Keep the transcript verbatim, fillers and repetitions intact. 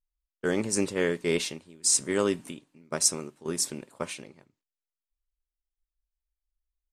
During his interrogation, he was severely beaten by some of the policemen questioning him.